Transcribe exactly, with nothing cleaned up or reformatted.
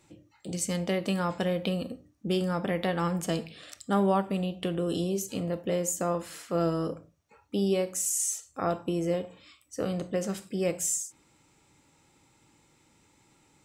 it is entire thing operating being operated on site. Now what we need to do is, in the place of uh, px or pz, so in the place of px,